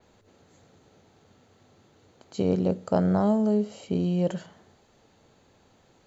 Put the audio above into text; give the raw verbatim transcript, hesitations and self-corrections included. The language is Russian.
телеканал эфир